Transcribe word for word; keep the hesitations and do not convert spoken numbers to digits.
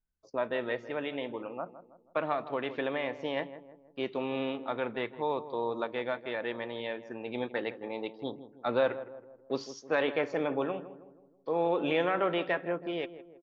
मसला है वैसी वाली नहीं बोलूंगा। पर हाँ, थोड़ी फिल्में ऐसी हैं कि तुम अगर देखो तो लगेगा कि अरे मैंने ये जिंदगी में पहले क्यों नहीं देखी। अगर उस तरीके से मैं बोलूँ तो लियोनार्डो डिकैप्रियो की एक